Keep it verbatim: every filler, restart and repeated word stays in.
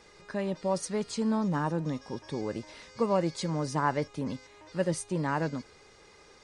je posvećeno narodnoj kulturi. Govorit ćemo o zavetini, vrsti narodnog